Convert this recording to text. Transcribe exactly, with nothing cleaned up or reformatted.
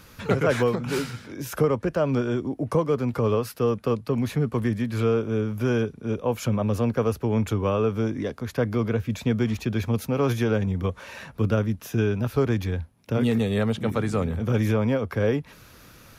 No tak, bo skoro pytam, u kogo ten kolos, to, to, to musimy powiedzieć, że wy, owszem, Amazonka was połączyła, ale wy jakoś tak geograficznie byliście dość mocno rozdzieleni, bo, bo Dawid na Florydzie, tak? Nie, nie, nie, ja mieszkam w Arizonie. W Arizonie, okej. Okay.